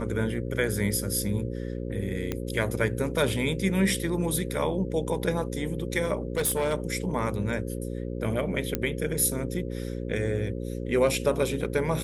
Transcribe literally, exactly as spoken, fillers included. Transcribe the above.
grande presença, assim, é, que atrai tanta gente e num estilo musical um pouco alternativo do que a- o pessoal é acostumado, né? Então, realmente é bem interessante, é, e eu acho que dá pra gente até marcar